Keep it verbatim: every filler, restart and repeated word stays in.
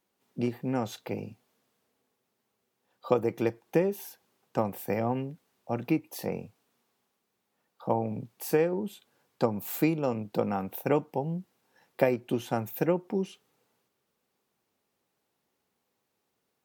gignoskei. Hodekleptes ton theon orgitsei. Houm Zeus ton philon ton anthropon, kai tus anthropus